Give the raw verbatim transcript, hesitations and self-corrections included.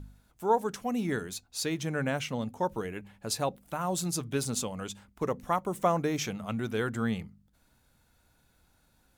For over twenty years, Sage International Incorporated has helped thousands of business owners put a proper foundation under their dream.